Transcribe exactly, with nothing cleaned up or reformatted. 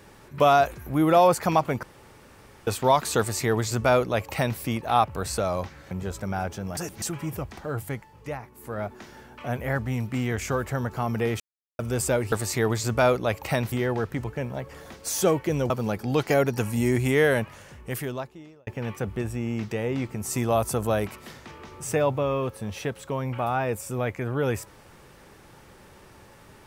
but we would always come up and this rock surface here, which is about like ten feet up or so, and just imagine like this would be the perfect deck for a, an Airbnb or short-term accommodation. Have this out surface here, which is about like ten feet here, where people can like soak in the and like look out at the view here, and if you're lucky, like and it's a busy day, you can see lots of like sailboats and ships going by. It's like a really